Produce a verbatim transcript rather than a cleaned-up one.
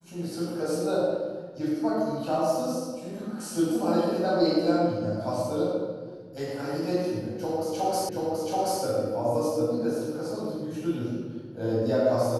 Çünkü sırt kasını yırtmak imkansız. Çünkü sırtın hareket eden bir eklem değil. Yani kasların ek hareket etmiyor. Çok çok çok çok stabil, fazla stabil de sırt kası güçlüdür ee, diğer kaslar.